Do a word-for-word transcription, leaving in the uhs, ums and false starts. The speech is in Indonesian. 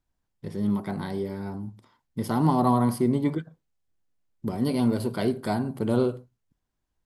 biasanya makan ayam. Ya sama orang-orang sini juga banyak yang nggak suka ikan, padahal